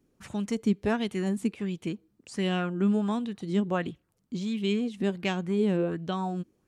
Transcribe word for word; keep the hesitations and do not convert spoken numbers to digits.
affronter tes peurs et tes insécurités. C'est euh, le moment de te dire, bon allez, j'y vais, je vais regarder euh, dans